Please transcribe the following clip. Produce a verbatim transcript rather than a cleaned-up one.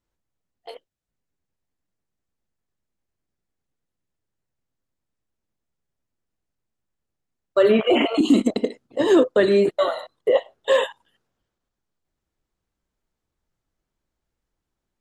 我理解你，我理解。